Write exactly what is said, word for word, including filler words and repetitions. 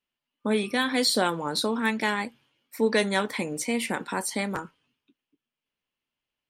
我依家喺上環蘇坑街，附近有停車場泊車嗎